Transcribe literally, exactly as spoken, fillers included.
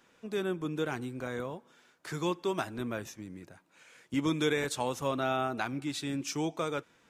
되는 분들 아닌가요? 그것도 맞는 말씀입니다. 이분들의 저서나 남기신 주옥과 같은